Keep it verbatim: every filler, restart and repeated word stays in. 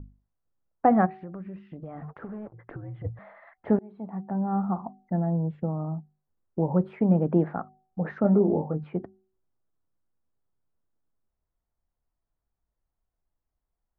半小时不是时间，除非除非是除非是他刚刚好，相当于说我会去那个地方，我顺路我会去的。